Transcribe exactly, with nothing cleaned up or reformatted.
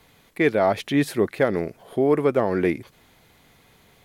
ਕਿ ਰਾਸ਼ਟਰੀ ਸੁਰੱਖਿਆ ਨੂੰ ਹੋਰ ਵਧਾਉਣ ਲਈ